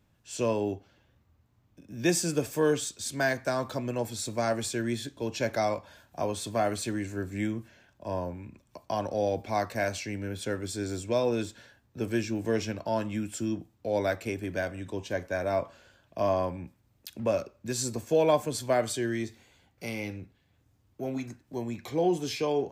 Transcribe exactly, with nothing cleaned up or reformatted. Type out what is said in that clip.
So this is the first SmackDown coming off of Survivor Series. Go check out our Survivor Series review um, on all podcast streaming services, as well as the visual version on YouTube, all at Kayfabe Avenue. Go check that out. Um, but this is the fallout from Survivor Series, and when we when we closed the show,